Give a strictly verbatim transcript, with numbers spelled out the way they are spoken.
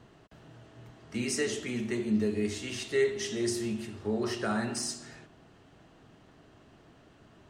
Diese spielte in der Geschichte Schleswig-Holsteins